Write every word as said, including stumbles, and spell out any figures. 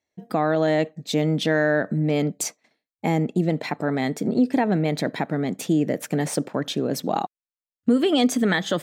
garlic, ginger, mint, and even peppermint. And you could have a mint or peppermint tea that's going to support you as well. Moving into the menstrual